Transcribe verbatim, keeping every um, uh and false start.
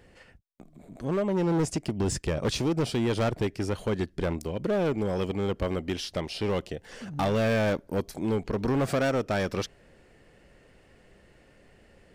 Воно мені не настільки близьке. Очевидно, що є жарти, які заходять прям добре, ну, але вони, напевно, більш там широкі. Mm-hmm. Але от, ну, про Бруно Ферреро, та, я трошки